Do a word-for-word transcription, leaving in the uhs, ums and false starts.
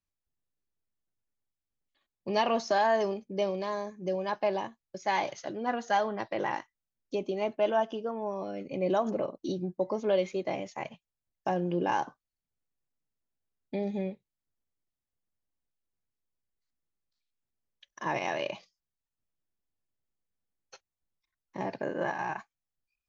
Una rosada de, un, de, una, de una pelada. O sea, sale una rosada de una pelada que tiene el pelo aquí como en, en el hombro y un poco de florecita esa es, ondulado. Ujú. A ver, a ver. La verdad.